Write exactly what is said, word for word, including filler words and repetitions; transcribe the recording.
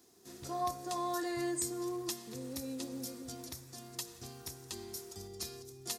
Qu'entends les oublis.